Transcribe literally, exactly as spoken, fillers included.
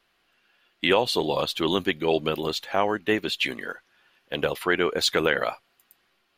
He also lost to Olympic gold medalist Howard Davis Junior and Alfredo Escalera.